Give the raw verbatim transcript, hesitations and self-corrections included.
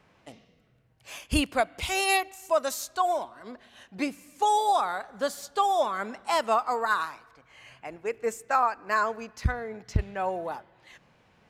He prepared for the storm before the storm ever arrived. And with this thought, now we turn to Noah.